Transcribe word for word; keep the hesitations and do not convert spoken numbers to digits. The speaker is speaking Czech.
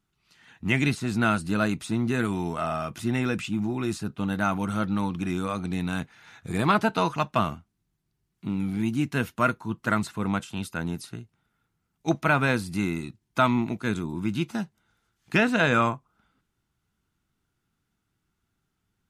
Někdy se z nás dělají přinděru a při nejlepší vůli se to nedá odhadnout, kdy jo a kdy ne. Kde máte toho chlapa? Vidíte v parku transformační stanici? U pravé zdi, tam u keřů. Vidíte? Keře, jo?